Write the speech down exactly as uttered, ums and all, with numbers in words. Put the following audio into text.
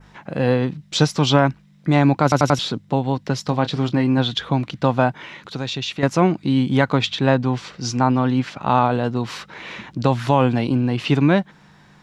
Przez to, że miałem okazję potestować różne inne rzeczy HomeKitowe, które się świecą i jakość LEDów z Nanolive, a LEDów dowolnej innej firmy